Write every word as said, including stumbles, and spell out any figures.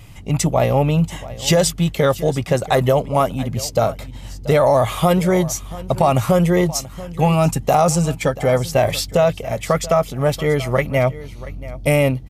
into Wyoming, just be careful, because I don't want you to be stuck. There are hundreds upon hundreds, going on to thousands of truck drivers that are stuck at truck stops and rest areas right now. And